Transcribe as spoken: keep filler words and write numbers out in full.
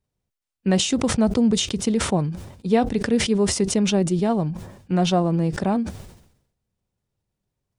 Нащупав на тумбочке телефон, я, прикрыв его все тем же одеялом, нажала на экран